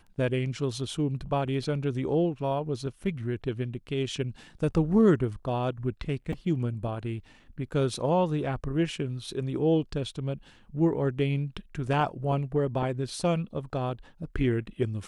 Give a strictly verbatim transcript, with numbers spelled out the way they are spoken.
That angels assumed bodies under the old law was a figurative indication that the Word of God would take a human body, because all the apparitions in the Old Testament were ordained to that one whereby the Son of God appeared in the